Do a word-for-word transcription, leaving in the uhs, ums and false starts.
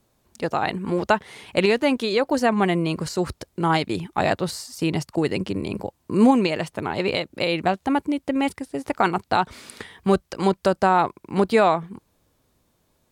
jotain muuta. Eli jotenkin joku semmoinen niin kuin suht naivi ajatus siinä sitten kuitenkin niin kuin mun mielestä naivi. Ei, ei välttämättä niiden mielestä sitä kannattaa. Mutta mut tota, mut joo,